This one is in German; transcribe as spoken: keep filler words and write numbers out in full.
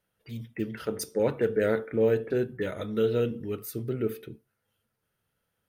dient dem Transport der Bergleute, der andere nur zur Belüftung.